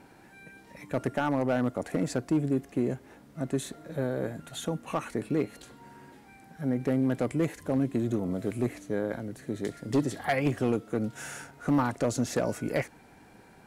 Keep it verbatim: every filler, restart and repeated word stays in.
Ik had de camera bij me, ik had geen statief dit keer. Maar het is, uh, het was zo'n prachtig licht. En ik denk, met dat licht kan ik iets doen, met het licht uh, en het gezicht. En dit is eigenlijk een, gemaakt als een selfie. Echt